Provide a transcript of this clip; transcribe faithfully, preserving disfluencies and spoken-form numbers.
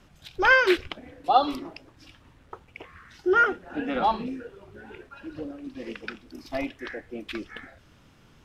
Mom. Mom. Mom. इधर इधर इधर साइड पे करते हैं फिर